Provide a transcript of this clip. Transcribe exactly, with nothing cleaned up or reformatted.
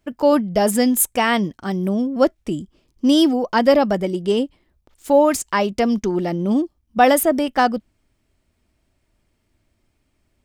Barcode doesn't scan ಅನ್ನು ಒತ್ತಿ ನೀವು ಅದರ ಬದಲಿಗೆ ಫೋರ್ಸ್ ಐಟಂ ಟೂಲ್ ಅನ್ನು ಬಳಸಬೇಕಾಗುತ್ತದೆ.